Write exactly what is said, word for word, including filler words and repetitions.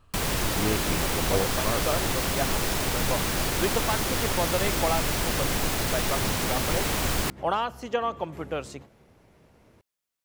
दुईश पांच पदे कला अणाशी जन कंप्यूटर शिक्षा